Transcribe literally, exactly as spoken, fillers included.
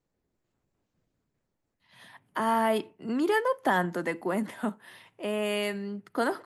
Ay, mira, no tanto te cuento. Em, conozco